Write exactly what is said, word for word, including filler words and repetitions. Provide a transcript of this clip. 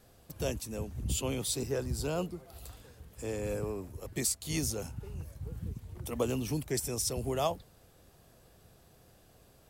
Importante, né? Um sonho se realizando, é, a pesquisa trabalhando junto com a extensão rural.